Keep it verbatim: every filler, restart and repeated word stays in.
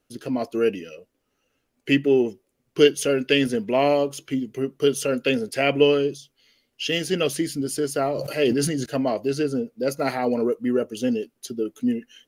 to come off the radio. People put certain things in blogs. People put certain things in tabloids. She ain't seen no cease and desist out. Hey, this needs to come off. This isn't. That's not how I want to re- be represented to the community,